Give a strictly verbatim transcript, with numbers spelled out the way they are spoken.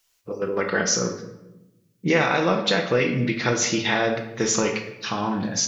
a little aggressive. Yeah, I love Jack Layton because he had this like calmness